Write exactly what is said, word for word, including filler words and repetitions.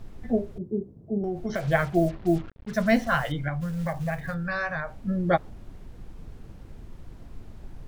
กูกูกูกูกูสัญญากูกูกูจะไม่สายอีกแล้วมึงแบบนัดครั้งหน้านะมึงแบบ